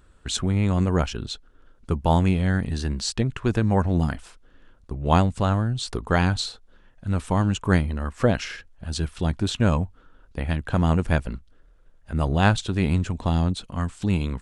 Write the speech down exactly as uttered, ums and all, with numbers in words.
swinging on the rushes. The balmy air is instinct with immortal life. The wildflowers, the grass, and the farmer's grain are fresh, as if, like the snow, they had come out of heaven. And the last of the angel clouds are fleeing